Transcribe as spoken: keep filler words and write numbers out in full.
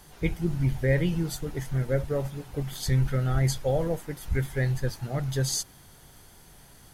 It would be very useful if my web browser could synchronize all of its preferences, not just